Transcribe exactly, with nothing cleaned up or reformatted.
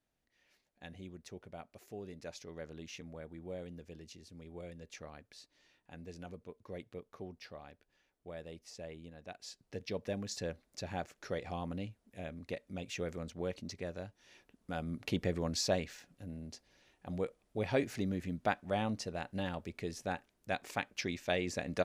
And he would talk about before the Industrial Revolution, where we were in the villages and we were in the tribes. And there's another book, great book called Tribe, where they say, you know, that's the job then was to to have create harmony, um, get make sure everyone's working together, um, keep everyone safe, and and we're we're hopefully moving back round to that now, because that that factory phase, that industrial